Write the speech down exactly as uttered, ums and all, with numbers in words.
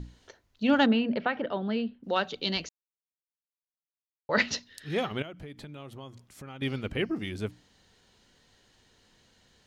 You know what I mean? If I could only watch N X T for it. Yeah, I mean, I'd pay ten dollars a month for not even the pay-per-views. If